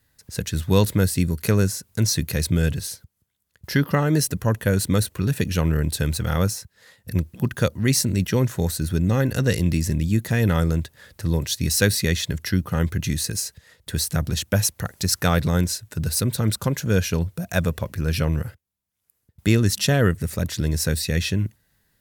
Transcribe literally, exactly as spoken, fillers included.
such as World's Most Evil Killers and Suitcase Murders. True crime is the Podco's most prolific genre in terms of hours, and Woodcut recently joined forces with nine other indies in the U K and Ireland to launch the Association of True Crime Producers to establish best practice guidelines for the sometimes controversial but ever popular genre. Beale is chair of the fledgling association